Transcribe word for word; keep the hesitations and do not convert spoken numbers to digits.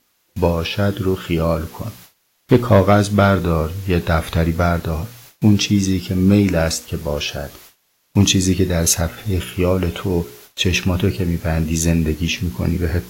باشد رو خیال کن. یه کاغذ بردار، یه دفتری بردار. اون چیزی که میل است که باشد. اون چیزی که در صفحه خیال تو چشماتو که میبندی زندگیش میکنی بهت